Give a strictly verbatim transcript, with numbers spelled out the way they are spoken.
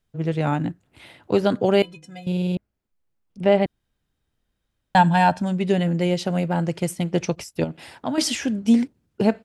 bilir yani. O yüzden oraya gitmeyi ve hani hayatımın bir döneminde yaşamayı ben de kesinlikle çok istiyorum. Ama işte şu dil hep